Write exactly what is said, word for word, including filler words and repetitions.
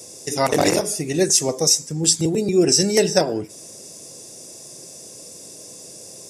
Tayeḍ tegla-d s waṭas n tmussniwin yurzen yal taɣult.